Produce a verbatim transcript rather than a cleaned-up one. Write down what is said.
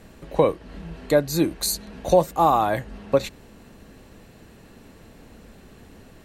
Quote, "Gadzooks," quoth I, but